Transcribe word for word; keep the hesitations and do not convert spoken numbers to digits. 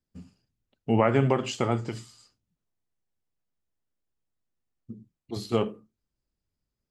وبعدين برضو اشتغلت في. بالظبط.